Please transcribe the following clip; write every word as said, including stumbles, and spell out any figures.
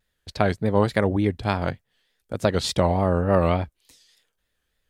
Toes, and they've always got a weird toe that's like a star or a